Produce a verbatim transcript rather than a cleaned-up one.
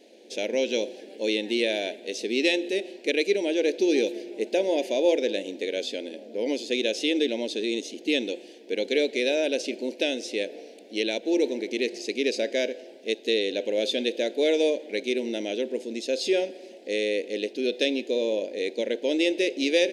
desarrollo hoy en día es evidente, que requiere un mayor estudio. Estamos a favor de las integraciones, lo vamos a seguir haciendo y lo vamos a seguir insistiendo, pero creo que dada la circunstancia y el apuro con que quiere, se quiere sacar este, la aprobación de este acuerdo, requiere una mayor profundización, eh, el estudio técnico eh, correspondiente y ver